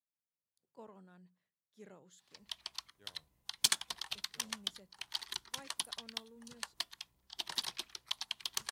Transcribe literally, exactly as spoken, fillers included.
koronan kirouskin. Joo. Että ihmiset, vaikka on ollut myös